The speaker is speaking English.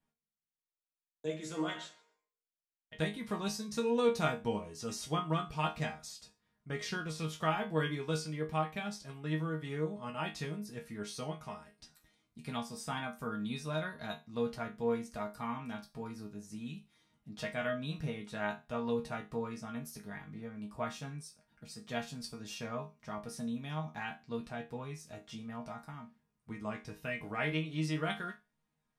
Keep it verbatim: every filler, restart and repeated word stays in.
Thank you so much. Thank you for listening to the Low Tide Boys, a swim run podcast. Make sure to subscribe wherever you listen to your podcast and leave a review on iTunes if you're so inclined. You can also sign up for our newsletter at low tide boys dot com. That's boys with a Z. And check out our meme page at The Low Tide Boys on Instagram. If you have any questions or suggestions for the show, drop us an email at low tide boys at gmail dot com. We'd like to thank Riding Easy Record